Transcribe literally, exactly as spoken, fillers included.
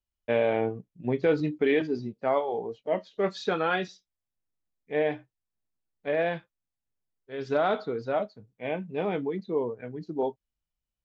Muitas empresas e tal, os próprios profissionais, é, é, exato, exato, é, não, é muito, é muito louco.